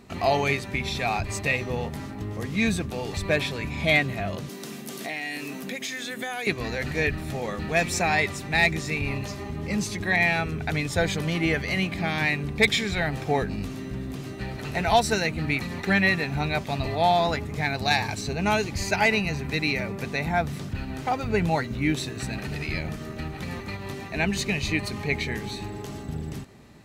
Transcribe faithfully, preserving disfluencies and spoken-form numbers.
always be shot stable or usable, especially handheld. And pictures are valuable. They're good for websites, magazines, Instagram, I mean social media of any kind. Pictures are important. And also they can be printed and hung up on the wall, like they kind of last. So they're not as exciting as a video, but they have probably more uses than a video. And I'm just gonna shoot some pictures